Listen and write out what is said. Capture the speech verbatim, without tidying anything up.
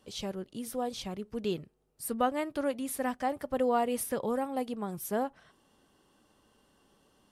Syarul Izwan Syarifuddin. Sumbangan turut diserahkan kepada waris seorang lagi mangsa